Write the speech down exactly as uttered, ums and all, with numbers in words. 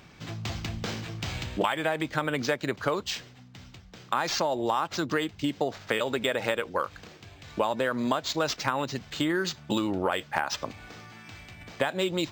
Why did I become an executive coach? I saw lots of great people fail to get ahead at work, while their much less talented peers blew right past them. That made me